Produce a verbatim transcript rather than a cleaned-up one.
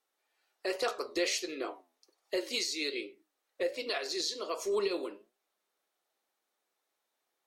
a taqeddact-nneɣ, a tiziri, a tin ɛzizen ɣef wulawen.